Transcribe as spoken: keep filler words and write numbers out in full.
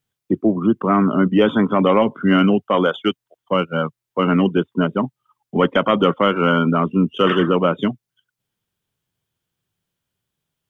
Tu n'es pas obligé de prendre un billet à cinq cents dollars puis un autre par la suite pour faire, euh, faire une autre destination. On va être capable de le faire euh, dans une seule réservation.